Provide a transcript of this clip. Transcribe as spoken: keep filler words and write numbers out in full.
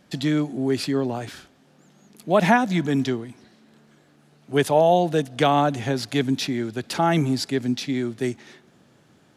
to do with your life? What have you been doing with all that God has given to you, the time he's given to you, the